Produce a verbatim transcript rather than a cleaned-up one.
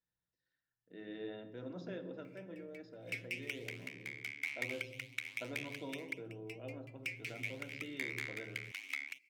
Eh, pero no sé, o sea, tengo yo esa, esa idea, ¿no? De, tal vez, tal vez no todo, pero algunas cosas que se antojan sí poder